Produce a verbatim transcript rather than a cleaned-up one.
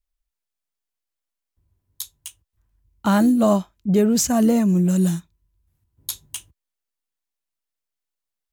À ń lọ Jerúsálẹ́mù lọ́la.